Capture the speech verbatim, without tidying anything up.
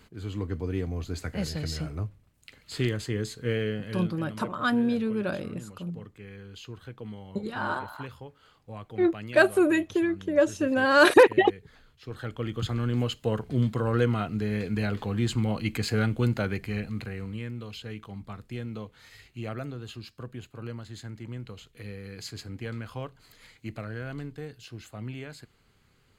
Eso es lo que podríamos destacar Eso en general, sí. ¿no? Sí, así es. Eh, el, el nombre es porque surge como, como reflejo o acompañado de que surge Alcohólicos Anónimos por un problema de, de alcoholismo y que se dan cuenta de que reuniéndose y compartiendo y hablando de sus propios problemas y sentimientos eh, se sentían mejor, y paralelamente sus familias